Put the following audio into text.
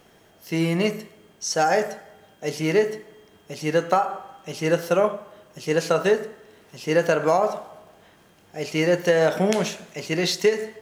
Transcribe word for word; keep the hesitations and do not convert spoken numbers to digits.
ثينيت ساعت عشيرت عشيرت طا عشيرت ثرو عشيرت ثلاثت عشيرت أربعات عشيرت خموش عشيرت شتت